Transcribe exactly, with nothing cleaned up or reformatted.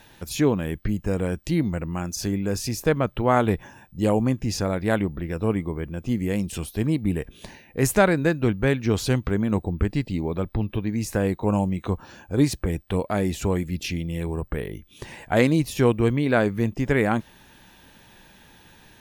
Peter Timmermans, il sistema attuale di aumenti salariali obbligatori governativi è insostenibile e sta rendendo il Belgio sempre meno competitivo dal punto di vista economico rispetto ai suoi vicini europei. A inizio duemilaventitré anche